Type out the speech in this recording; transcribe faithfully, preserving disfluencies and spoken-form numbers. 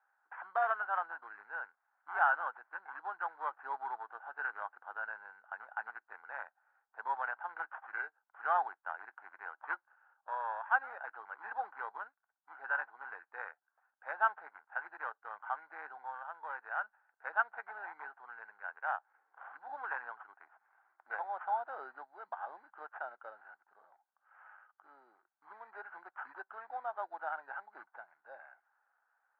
반발하는 사람들 논리는 이 안은 어쨌든 일본 정부와 기업으로부터 사재를 명확히 받아내는 안이 아니기 때문에 대법원의 판결 취지를 부정하고 있다 이렇게 얘기를 해요. 즉 어, 한일 아니 잠깐만 일본 기업은 이 재단에 돈을 낼 때 배상 책임, 자기들이 어떤 강제 동원을 한 거에 대한 배상 책임의 의미에서 돈을 내는 게 아니라 기부금을 내는 형식으로 돼 있습니다. 네. 청와, 청와대 외교부의 마음이 그렇지 않을까라는 생각이 들어요. 그 이 문제를 좀 더 길게 끌고 나가고자 하는 게 한국의 입장인데